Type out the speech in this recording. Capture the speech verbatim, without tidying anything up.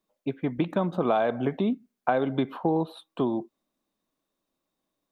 If he becomes a liability, I will be forced to